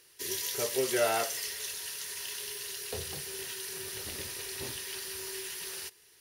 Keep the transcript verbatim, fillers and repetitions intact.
Just a couple of drops.